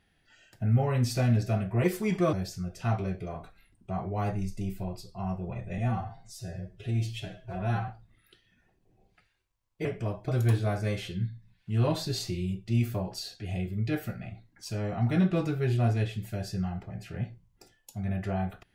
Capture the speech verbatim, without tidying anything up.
And Maureen Stone has done a great free blog post on the Tableau blog about why these defaults are the way they are. So please check that out. In the blog, for the visualization, you'll also see defaults behaving differently. So I'm going to build a visualization first in nine point three. I'm going to drag